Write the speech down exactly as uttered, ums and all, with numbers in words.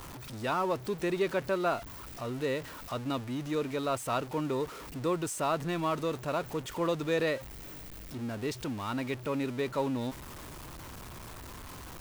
ಯಾವತ್ತೂ ತೆರಿಗೆ ಕಟ್ಟಲ್ಲ. ಅಲ್ದೇ ಅದ್ನ ಬೀದಿಯೋರ್ಗೆಲ್ಲ ಸಾರ್ಕೊಂಡು ದೊಡ್ಡ್ ಸಾಧ್ನೆ ಮಾಡ್ದೋರ್ ಥರ ಕೊಚ್ಕೊಳೋದ್ ಬೇರೆ. ಇನ್ನದೆಷ್ಟ್ ಮಾನಗೆಟ್ಟೋನಿರ್ಬೇಕವ್ನು.